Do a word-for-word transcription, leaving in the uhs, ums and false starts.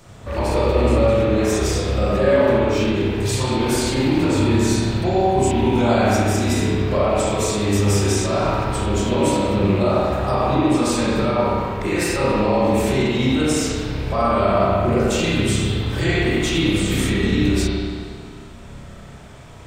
Nós tratamos das doenças da dermatologia, que são doenças que muitas vezes poucos lugares existem para os pacientes acessar, nós estamos tratando lá, abrimos a central estadual de feridas para curativos repetidos de feridas.